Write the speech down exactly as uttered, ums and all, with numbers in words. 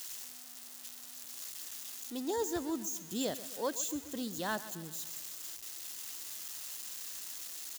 Меня зовут Сбер, очень приятный.